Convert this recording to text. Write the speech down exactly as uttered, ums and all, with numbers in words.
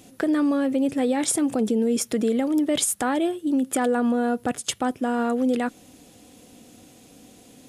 Când am venit la Iași să-mi continui studiile universitare, inițial am participat la unele